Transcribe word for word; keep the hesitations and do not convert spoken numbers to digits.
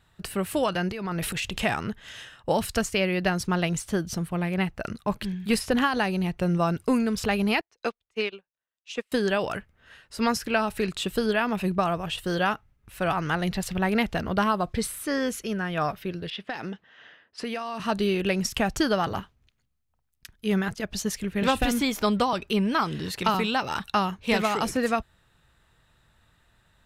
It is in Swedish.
för att få den, det är om man är först i kön. Och oftast är det ju den som har längst tid som får lägenheten. Och mm. just den här lägenheten var en ungdomslägenhet upp till tjugofyra år. Så man skulle ha fyllt tjugofyra, man fick bara vara tjugofyra för att anmäla intresse för lägenheten. Och det här var precis innan jag fyllde tjugofem. Så jag hade ju längst kötid av alla. I och med att jag precis skulle fylla tjugofem. Det var precis någon dag innan du skulle ja. fylla, va? Ja, det var, alltså det var